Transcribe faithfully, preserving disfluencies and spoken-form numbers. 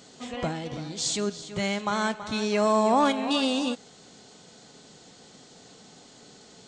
പരിശുദ്ധമാക്കിയോ നീ